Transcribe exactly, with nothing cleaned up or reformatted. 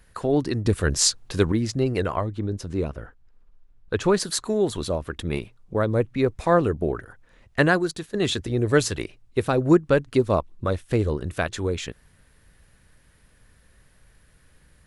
cold indifference to the reasoning and arguments of the other. A choice of schools was offered to me, where I might be a parlor boarder, and I was to finish at the university if I would but give up my fatal infatuation.